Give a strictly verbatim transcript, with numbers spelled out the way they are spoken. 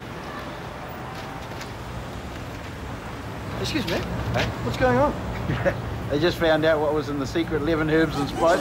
Excuse me? Hey? What's going on? They just found out what was in the secret eleven herbs and spices.